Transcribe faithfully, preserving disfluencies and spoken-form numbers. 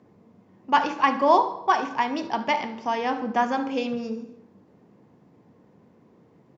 but if I go what if I meet a bad employer who doesn't pay me